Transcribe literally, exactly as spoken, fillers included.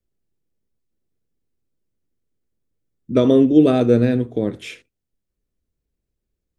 Dá uma angulada, né, no corte.